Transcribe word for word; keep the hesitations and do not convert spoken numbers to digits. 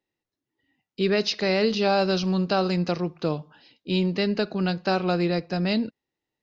I veig que ell ja ha desmuntat l'interruptor i intenta connectar-la directament.